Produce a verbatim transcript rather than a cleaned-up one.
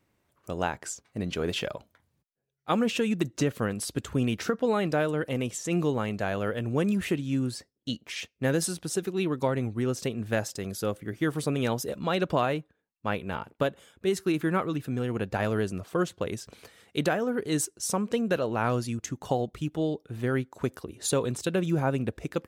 relax, and enjoy the show. I'm going to show you the difference between a triple line dialer and a single line dialer and when you should use each. Now, this is specifically regarding real estate investing, so if you're here for something else, it might apply, might not. But basically, if you're not really familiar what a dialer is in the first place, a dialer is something that allows you to call people very quickly. So instead of you having to pick up